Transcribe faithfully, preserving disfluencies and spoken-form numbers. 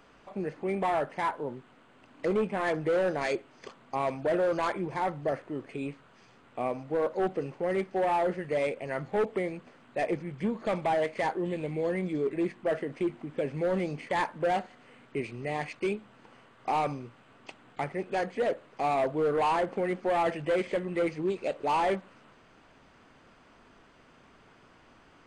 welcome to swing by our chat room anytime, day or night, um, whether or not you have brushed your teeth. Um, we're open twenty-four hours a day, and I'm hoping that if you do come by the chat room in the morning, you at least brush your teeth, because morning chat breath is nasty. Um, I think that's it. Uh, we're live twenty-four hours a day, seven days a week at live